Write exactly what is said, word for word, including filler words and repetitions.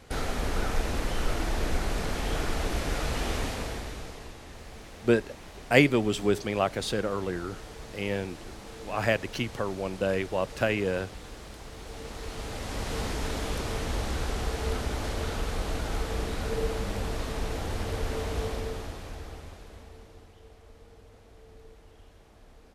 But Ava was with me, like I said earlier, and I had to keep her one day while Taya